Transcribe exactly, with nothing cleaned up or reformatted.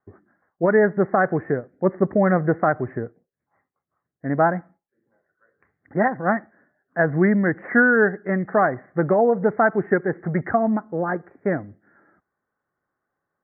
What is discipleship? What's the point of discipleship? Anybody? Yeah, right. As we mature in Christ, the goal of discipleship is to become like Him.